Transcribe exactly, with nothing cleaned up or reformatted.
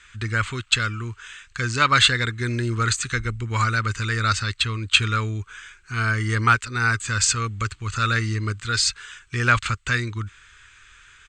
ድጋፎች አሉ ከዛ ባሻገር ግን ዩኒቨርሲቲ ከገቡ በኋላ በተለይ ራሳቸውን ችለው የማጥናት ያሰበበት ቦታ ላይ የመድረስ ሌላ ፈታኝ ጉዳይ